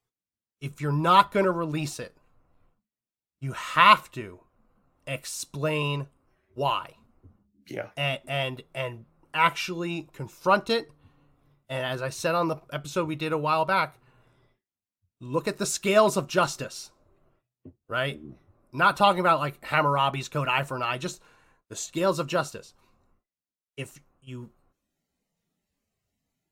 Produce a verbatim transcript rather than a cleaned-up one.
if you're not going to release it, you have to explain why. Yeah. And, and, and actually confront it. And as I said on the episode we did a while back, look at the scales of justice, right? Not talking about like Hammurabi's code, eye for an eye, just the scales of justice. If you